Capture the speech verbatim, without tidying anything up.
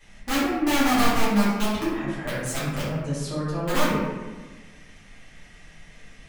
I've heard something of this sort already.